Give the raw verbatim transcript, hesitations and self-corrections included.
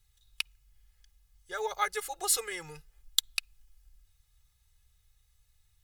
Yawo Ajefo bosome mu.